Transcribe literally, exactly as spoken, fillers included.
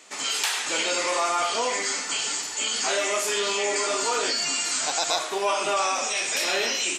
Ganda na mga ako. Ayaw kasi yung mga ng gol eh. Tuwa na ngayon.